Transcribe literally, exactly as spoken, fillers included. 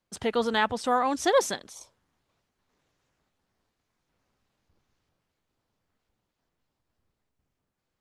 pickles and apples to our own citizens.